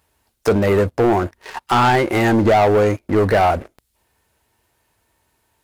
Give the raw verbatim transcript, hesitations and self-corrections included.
the native born. I am Yahweh your God.